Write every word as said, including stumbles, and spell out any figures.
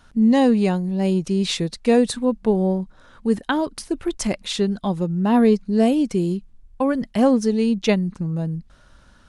No young lady should go to a ball without the protection of a married lady or an elderly gentleman.